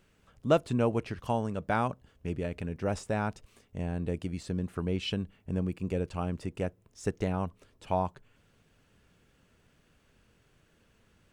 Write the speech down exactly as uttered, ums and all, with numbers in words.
Love to know what you're calling about. Maybe I can address that and uh, give you some information, and then we can get a time to get sit down, talk,